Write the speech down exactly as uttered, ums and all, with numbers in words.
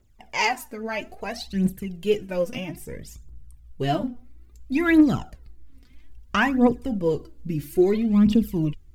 Ask the right questions to get those answers. Well, you're in luck. I wrote the book Before You Want Your Food